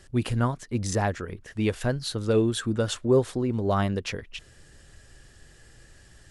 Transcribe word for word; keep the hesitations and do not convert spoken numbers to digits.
We cannot exaggerate the offense of those who thus willfully malign the Church.